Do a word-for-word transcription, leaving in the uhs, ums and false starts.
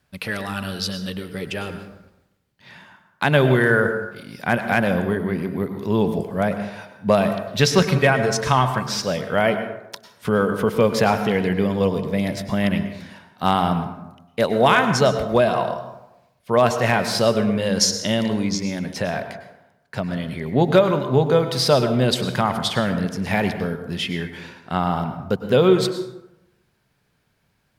the Carolinas, and they do a great job. I know we're, I, I know we're, we're, we're Louisville, right? But just looking down this conference slate, right? For for folks out there, they're doing a little advanced planning. Um, it lines up well for us to have Southern Miss and Louisiana Tech coming in here. We'll go to we'll go to Southern Miss for the conference tournament. It's in Hattiesburg this year, um, but those